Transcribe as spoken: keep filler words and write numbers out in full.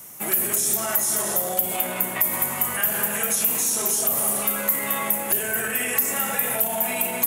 With your smile so warm and your cheeks so soft, there is nothing for me.